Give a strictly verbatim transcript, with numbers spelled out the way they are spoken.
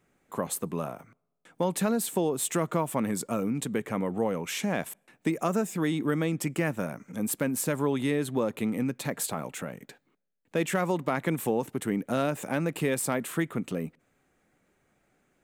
crossed the blur. While Telesphore struck off on his own to become a royal chef, the other three remained together and spent several years working in the textile trade. They travelled back and forth between Earth and the Keer site frequently,